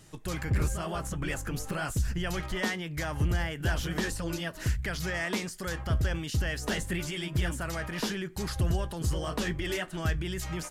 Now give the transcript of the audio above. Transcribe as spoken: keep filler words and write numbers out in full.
Только красоваться блеском страз. Я в океане говна и даже весел нет. Каждый олень строит тотем, мечтая встать среди легенд. Сорвать решили куш, что вот он, золотой билет. Но обелиск не встает.